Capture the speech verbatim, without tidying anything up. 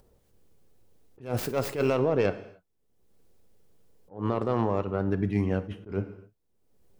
Plastik askerler var ya. Onlardan var bende bir dünya bir sürü.